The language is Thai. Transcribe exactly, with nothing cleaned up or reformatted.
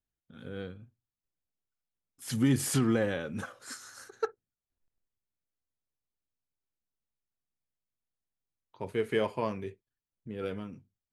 เออสวิตเซอร์แลนด์ขอเฟี้ยวเฟี้ยวข้อหนึ่งดิมีอะไรมั่ง